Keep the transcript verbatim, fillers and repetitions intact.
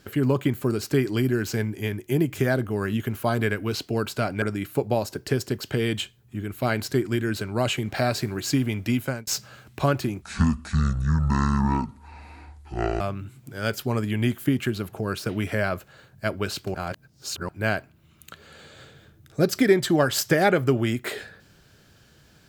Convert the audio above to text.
If you're looking for the state leaders in, in any category, you can find it at wisports dot net or the football statistics page. You can find state leaders in rushing, passing, receiving, defense, punting, kicking, you name it. Um, and that's one of the unique features, of course, that we have at wisports dot net. Let's get into our stat of the week.